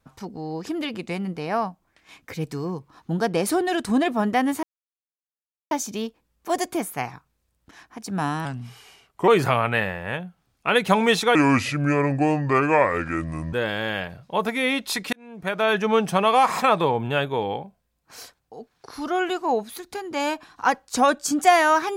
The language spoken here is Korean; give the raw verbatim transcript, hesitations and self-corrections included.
아프고 힘들기도 했는데요. 그래도 뭔가 내 손으로 돈을 번다는 사실이 뿌듯했어요. 하지만 그거 이상하네. 아니 경민 씨가 열심히 하는 건 내가 알겠는데 어떻게 이 치킨 배달 주문 전화가 하나도 없냐 이거. 어, 그럴 리가 없을 텐데. 아, 저 진짜요. 한